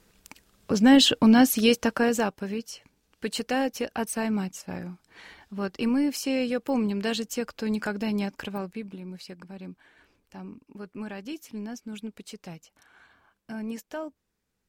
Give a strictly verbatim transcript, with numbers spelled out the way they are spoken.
Знаешь, у нас есть такая заповедь — почитать отца и мать свою. Вот. И мы все ее помним, даже те, кто никогда не открывал Библию, мы все говорим, там, вот мы родители, нас нужно почитать. Не стал